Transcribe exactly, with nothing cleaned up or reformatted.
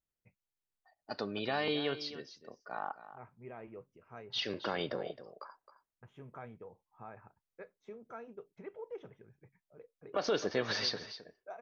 あと未来予知ですとか、あ、未来予知。はいはい。瞬間移動とか。あ、瞬間移動。はいはい。え、瞬間移動、テレポーテーションでしょですね。あれ、あれ、まあそうですね、テレポーテーションで一緒です。